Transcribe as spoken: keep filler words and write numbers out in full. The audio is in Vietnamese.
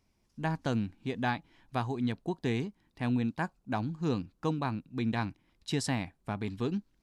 đa tầng, hiện đại và hội nhập quốc tế theo nguyên tắc đóng hưởng công bằng, bình đẳng, chia sẻ và bền vững.